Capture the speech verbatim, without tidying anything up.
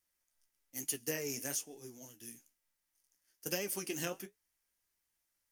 And today, that's what we want to do. Today, if we can help you